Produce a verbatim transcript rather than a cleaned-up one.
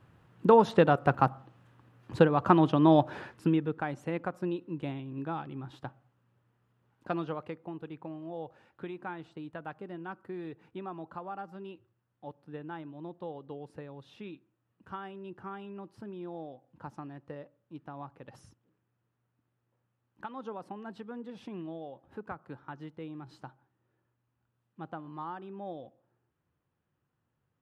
どうしてだったか。それは彼女の罪深い生活に原因がありました。彼女は結婚と離婚を繰り返していただけでなく、今も変わらずに夫でない者と同棲をし、会員に会員の罪を重ねていたわけです。彼女はそんな自分自身を深く恥じていました。また周りも